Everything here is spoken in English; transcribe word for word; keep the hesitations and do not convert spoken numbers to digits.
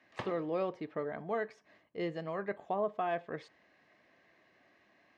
So our loyalty program works is in order to qualify for